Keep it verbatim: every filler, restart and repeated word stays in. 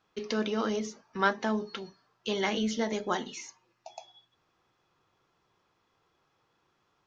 Su territorio es Mata Utu, en la isla de Wallis.